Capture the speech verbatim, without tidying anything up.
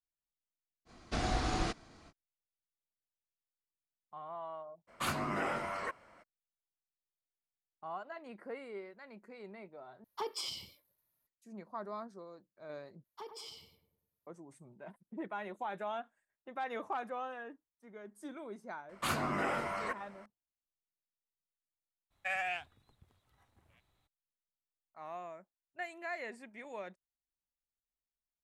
哦哦，那你可以，那你可以那个，就是你化妆的时候，呃，博主什么的，你把你化妆，你把你化妆的这个记录一下，这样厉害呢。哎，哦，那应该也是比我